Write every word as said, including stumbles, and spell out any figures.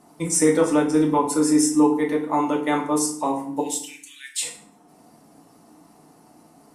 Next set of luxury boxes is located on the campus of Boston College.